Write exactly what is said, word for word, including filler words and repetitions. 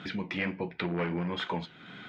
Al mismo tiempo obtuvo algunos consejos